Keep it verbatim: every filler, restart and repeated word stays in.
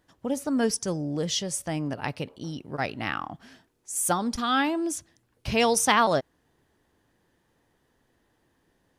What is the most delicious thing that I could eat right now? Sometimes kale salad.